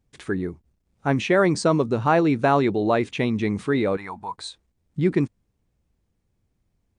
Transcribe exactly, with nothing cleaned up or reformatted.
For you. I'm sharing some of the highly valuable life-changing free audiobooks. You can